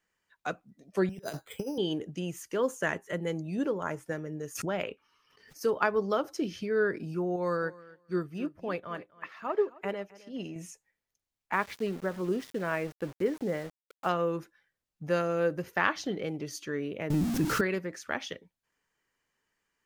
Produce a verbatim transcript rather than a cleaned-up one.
uh, for you to obtain these skill sets and then utilize them in this way. So I would love to hear your your viewpoint on how do N F Ts actually revolutionize the business of the the fashion industry and the creative expression?